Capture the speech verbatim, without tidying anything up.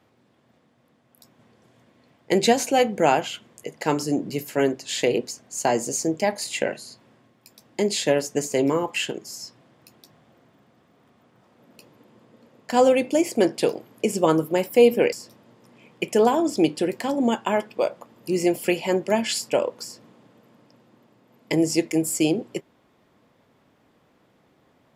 And just like brush, it comes in different shapes, sizes and textures, and shares the same options. Color Replacement Tool is one of my favorites. It allows me to recolor my artwork using freehand brush strokes. And as you can see, it